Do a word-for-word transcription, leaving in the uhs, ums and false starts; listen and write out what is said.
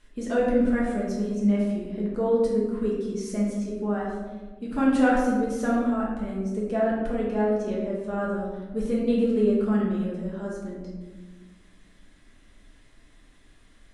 His open preference for his nephew had galled to the quick his sensitive wife, who contrasted with some heart-pangs the gallant prodigality of her father with the niggardly economy of her husband.